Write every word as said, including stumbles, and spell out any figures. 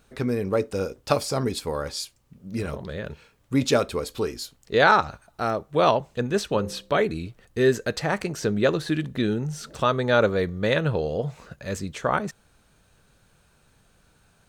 come in and write the tough summaries for us, you know, oh, man. reach out to us, please. Yeah. Uh, well, in this one, Spidey is attacking some yellow-suited goons climbing out of a manhole as he tries